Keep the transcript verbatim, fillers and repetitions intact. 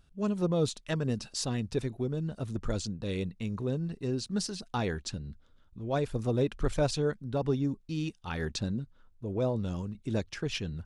One of the most eminent scientific women of the present day in England is Missus Ayrton, the wife of the late Professor W E Ayrton, the well-known electrician.